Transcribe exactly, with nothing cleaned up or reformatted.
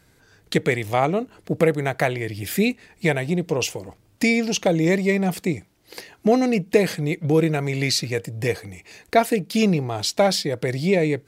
και περιβάλλον που πρέπει να καλλιεργηθεί για να γίνει πρόσφορο. Τι είδους καλλιέργεια είναι αυτή? Μόνον η τέχνη μπορεί να μιλήσει για την τέχνη. Κάθε κίνημα, στάση, απεργία ή